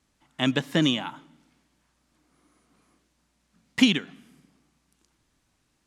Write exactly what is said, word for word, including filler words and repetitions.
and Bithynia. Peter,